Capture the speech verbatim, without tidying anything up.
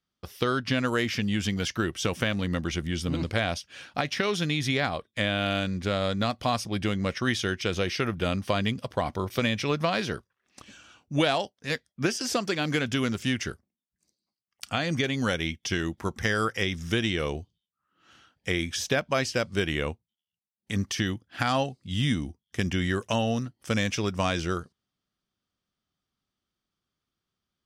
a third generation using this group, so family members have used them mm. in the past, I chose an easy out and uh, not possibly doing much research as I should have done, finding a proper financial advisor. Well, it, this is something I'm going to do in the future. I am getting ready to prepare a video, a step-by-step video into how you can do your own financial advisor